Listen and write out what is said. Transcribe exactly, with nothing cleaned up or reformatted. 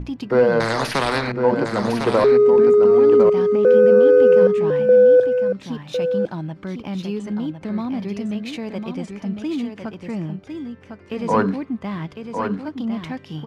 fifty degrees. Without making the meat become dry. Keep checking on the bird and use a meat thermometer to make sure that it is completely cooked through. It is important that it is when cooking a turkey.